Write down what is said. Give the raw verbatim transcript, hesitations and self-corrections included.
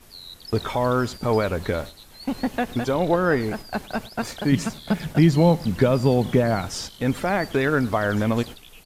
The Cars Poetica. Don't worry. these, these won't guzzle gas. In fact, they're environmentally